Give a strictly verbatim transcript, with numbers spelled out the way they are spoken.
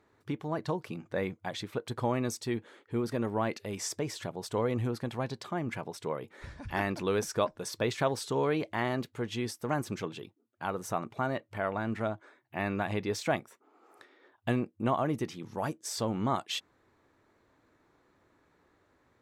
people like Tolkien. They actually flipped a coin as to who was going to write a space travel story and who was going to write a time travel story. And Lewis got the space travel story and produced the Ransom trilogy, Out of the Silent Planet, Perelandra, and That Hideous Strength. And not only did he write so much,